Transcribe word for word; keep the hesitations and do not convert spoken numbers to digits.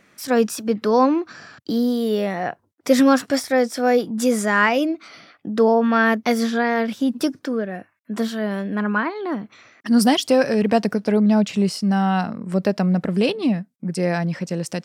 строить себе дом, и ты же можешь построить свой дизайн дома. Это же архитектура. Это же нормально. Ну, знаешь, те ребята, которые у меня учились на вот этом направлении, где они хотели стать